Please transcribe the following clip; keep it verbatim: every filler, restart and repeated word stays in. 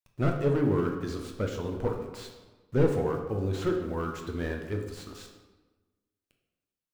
Not every word is of special importance. Therefore, only certain words demand emphasis.